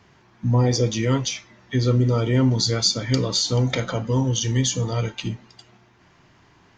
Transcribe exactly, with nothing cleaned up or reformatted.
Mais adiante, examinaremos essa relação que acabamos de mencionar aqui.